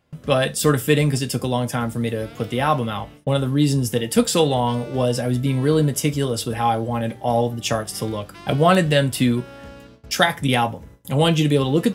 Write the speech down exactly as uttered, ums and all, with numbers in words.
but sort of fitting because it took a long time for me to put the album out. One of the reasons that it took so long was I was being really meticulous with how I wanted all of the charts to look. I wanted them to track the album. I wanted you to be able to look at